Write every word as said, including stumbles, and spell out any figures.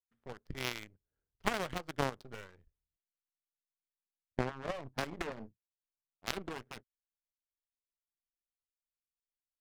fourteen. Tyler, how's it going today? Doing well. How you doing? I'm doing